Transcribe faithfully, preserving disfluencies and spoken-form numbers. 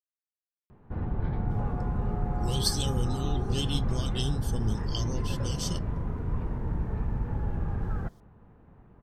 Was there an old lady brought in from an auto smash-up?